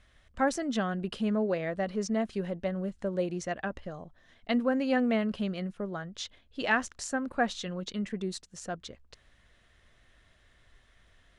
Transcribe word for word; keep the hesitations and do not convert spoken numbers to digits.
Parson John became aware that his nephew had been with the ladies at Uphill, and when the young man came in for lunch, he asked some question which introduced the subject.